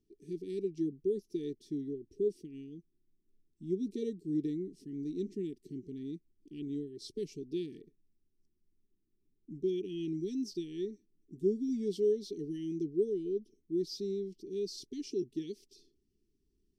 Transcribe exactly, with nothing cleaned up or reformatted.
have added your birthday to your profile, you will get a greeting from the internet company on your special day. But on Wednesday, Google users around the world received a special gift